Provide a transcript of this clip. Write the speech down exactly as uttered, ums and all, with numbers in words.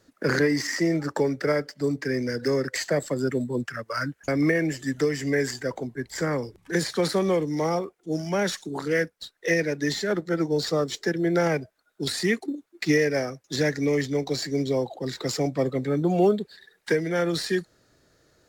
rescinde contrato de um treinador que está a fazer um bom trabalho a menos de dois meses da competição. Em situação normal, o mais correto era deixar o Pedro Gonçalves terminar o ciclo, que era, já que nós não conseguimos a qualificação para o Campeonato do Mundo, terminar o ciclo